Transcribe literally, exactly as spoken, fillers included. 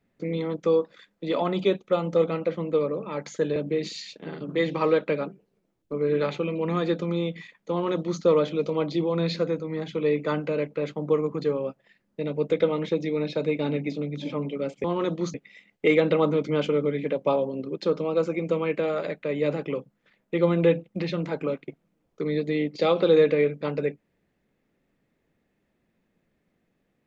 তুমি হয়তো ওই যে অনিকেত প্রান্তর গানটা শুনতে পারো, আর্টসেলে বেশ আহ, বেশ ভালো একটা গান। তবে আসলে মনে হয় যে তুমি তোমার মানে বুঝতে পারো আসলে তোমার জীবনের সাথে তুমি আসলে এই গানটার একটা সম্পর্ক খুঁজে পাবা, যে না প্রত্যেকটা মানুষের জীবনের সাথে এই গানের কিছু না কিছু সংযোগ আছে তোমার মানে বুঝতে, এই গানটার মাধ্যমে তুমি আসলে করে সেটা পাবা বন্ধু, বুঝছো? তোমার কাছে কিন্তু আমার এটা একটা ইয়া থাকলো, রিকমেন্ডেশন থাকলো আর কি। তুমি যদি চাও তাহলে এটা গানটা